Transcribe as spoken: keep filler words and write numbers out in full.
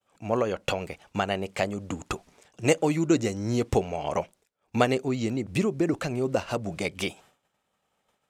moloyo tonge mana ne kanyo duto. Ne oyudo janyiepo moro mane oyie ni biro bedo kang'iewo dhahabu gegi.